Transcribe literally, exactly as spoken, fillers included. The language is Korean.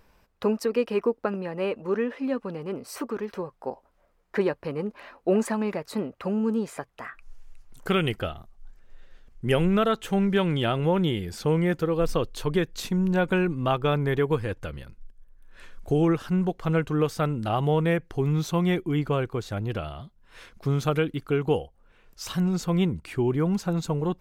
동쪽의 계곡 방면에 물을 흘려보내는 수구를 두었고 그 옆에는 옹성을 갖춘 동문이 있었다. 그러니까 명나라 총병 양원이 성에 들어가서 적의 침략을 막아내려고 했다면 고을 한복판을 둘러싼 남원의 본성에 의거할 것이 아니라 군사를 이끌고 산성인 교룡산성으로